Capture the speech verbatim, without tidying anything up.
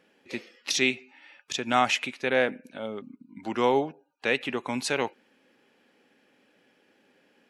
Ty tři přednášky, které budou teď do konce roku,